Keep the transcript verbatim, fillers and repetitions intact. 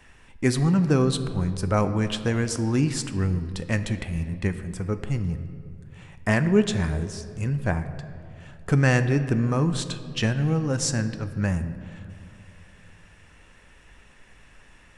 is one of those points about which there is least room to entertain a difference of opinion, and which has, in fact, commanded the most general assent of men